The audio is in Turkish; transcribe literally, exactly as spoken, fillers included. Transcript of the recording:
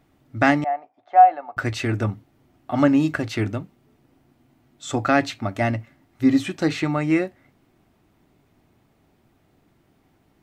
Ben yani iki aylama kaçırdım. Ama neyi kaçırdım? Sokağa çıkmak. Yani virüsü taşımayı